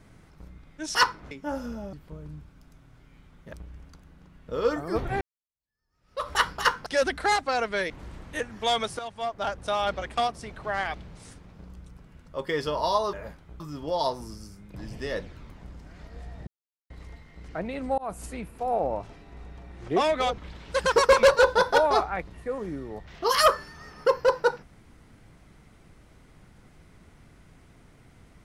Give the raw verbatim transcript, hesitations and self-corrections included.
This is fun. Yeah. Oh, get the crap out of me! Didn't blow myself up that time, but I can't see crap. Okay, so all of the walls is, is dead. I need more C four. Oh god! Before I kill you.